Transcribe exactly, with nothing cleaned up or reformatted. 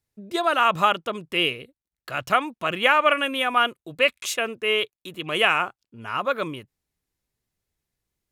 उद्यमलाभार्थं ते कथं पर्यावरणनियमान् उपेक्षन्ते इति मया नावगम्यते।